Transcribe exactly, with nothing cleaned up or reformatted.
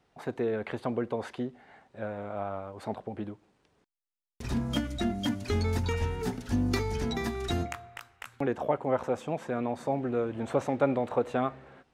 C'était Christian Boltanski euh, au Centre Pompidou. Les trois conversations, c'est un ensemble d'une soixantaine d'entretiens